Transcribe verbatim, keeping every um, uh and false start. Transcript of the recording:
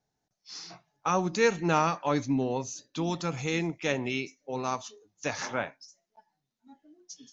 Awdur na oedd modd dod yr hen geni olaf ddechrau.